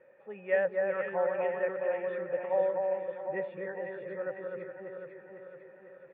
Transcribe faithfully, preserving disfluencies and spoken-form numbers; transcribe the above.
Yes, we are calling in declaration. The call this year is two hundred fifty.